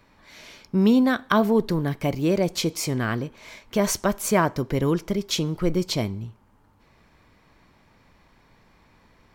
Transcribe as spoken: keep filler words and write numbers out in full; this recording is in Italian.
Mina ha avuto una carriera eccezionale che ha spaziato per oltre cinque decenni.